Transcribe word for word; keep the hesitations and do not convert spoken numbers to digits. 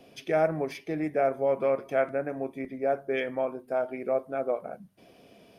هیچ مشکلی در وادار کردن مدیریت به اعمال تغییرات ندارند.